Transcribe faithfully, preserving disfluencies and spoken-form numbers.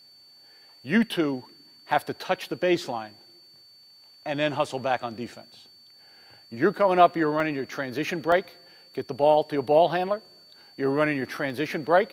You two have to touch the baseline and then hustle back on defense. You're coming up, you're running your transition break, get the ball to your ball handler. You're running your transition break,